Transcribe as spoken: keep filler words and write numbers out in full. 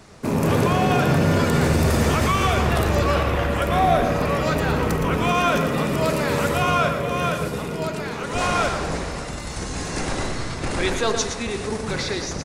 Прицел четыре, трубка шесть.